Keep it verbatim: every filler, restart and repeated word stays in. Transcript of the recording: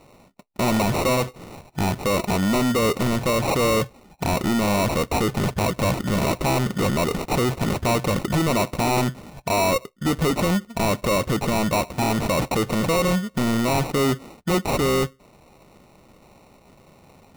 uh, myself, myself, Amanda Natasha, uh, email us at toastness.podcast at gmail dot com. Again, that is toastness.podcast at gmail dot com. Uh, your Patreon at uh, patreon dot com slash toastness. And also, make sure